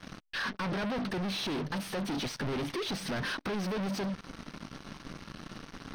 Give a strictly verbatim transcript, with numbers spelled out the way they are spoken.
Обработка вещей от статического электричества производится